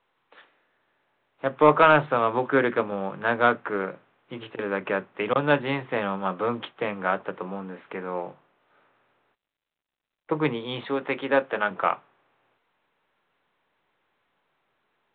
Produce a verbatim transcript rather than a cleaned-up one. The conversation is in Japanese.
やっぱ若菜さんは僕よりかも長く生きてるだけあって、いろんな人生のまあ分岐点があったと思うんですけど、特に印象的だったなんか